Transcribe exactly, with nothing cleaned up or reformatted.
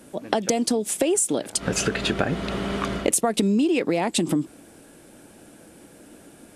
a dental facelift. Let's look at your bite. It sparked immediate reaction from